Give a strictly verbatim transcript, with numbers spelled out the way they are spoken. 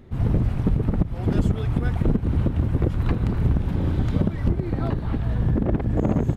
Hold this really quick.